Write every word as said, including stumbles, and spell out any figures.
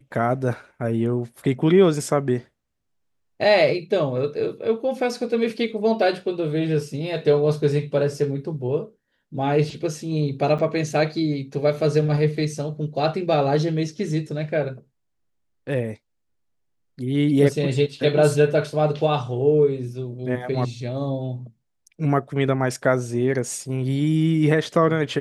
Cada. Aí eu fiquei curioso em saber. É, então, eu, eu, eu confesso que eu também fiquei com vontade quando eu vejo assim, é, tem algumas coisinhas que parecem ser muito boa, mas, tipo assim, parar pra pensar que tu vai fazer uma refeição com quatro embalagens é meio esquisito, né, cara? É. E, e Tipo é, assim, cu- a gente que é é cons- brasileiro tá acostumado com arroz, o, o é uma, feijão. uma comida mais caseira, assim. E restaurante